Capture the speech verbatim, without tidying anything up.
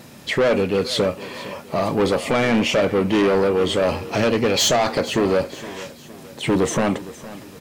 threaded. It's a uh, was a flange type of deal. It was uh, I had to get a socket through the through the front